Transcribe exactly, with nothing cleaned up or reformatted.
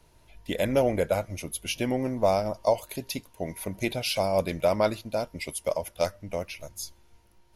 Die Änderung der Datenschutzbestimmungen war auch Kritikpunkt von Peter Schaar, dem damaligen Datenschutzbeauftragten Deutschlands.